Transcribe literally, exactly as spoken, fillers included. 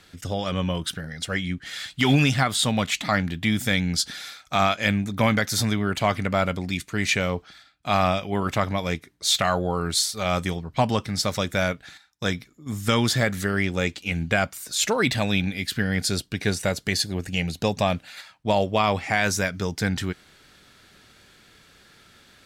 the whole M M O experience, right? You you only have so much time to do things. Uh, and going back to something we were talking about, I believe, pre-show, uh, where we we're talking about like Star Wars, uh, The Old Republic and stuff like that. Like those had very like in-depth storytelling experiences because that's basically what the game is built on. While WoW has that built into it.